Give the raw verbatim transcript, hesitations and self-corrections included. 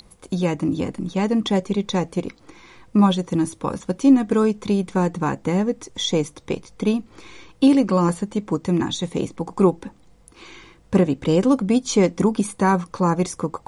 jedan jedan jedan četiri četiri. Možete nas pozvati na broj tri dva dva devet šest pet tri ili glasati putem naše Facebook grupe. Prvi predlog bit će drugi stav klavirskog